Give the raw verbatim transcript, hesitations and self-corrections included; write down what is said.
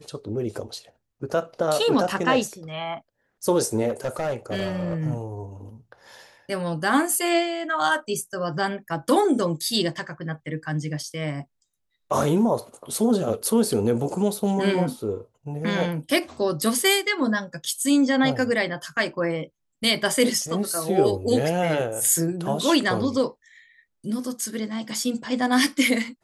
ちょっと無理かもしれない。歌った、キーも歌ってな高いいです。しね。そうですね。高いかうら、うん。ん。でも男性のアーティストはなんかどんどんキーが高くなってる感じがして、あ、今、そうじゃ、そうですよね。僕もそう思いまうん、す。うね。ん、結構女性でもなんかきついんじゃないはい。かぐらいな高い声ね、出せる人とかですよお多くて、ね。すごいな、確かに。喉、喉潰れないか心配だなって